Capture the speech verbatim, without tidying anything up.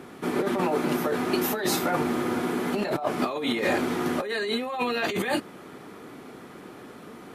We're promoting for it first from in the hub. Oh yeah. Oh yeah, you know mga event?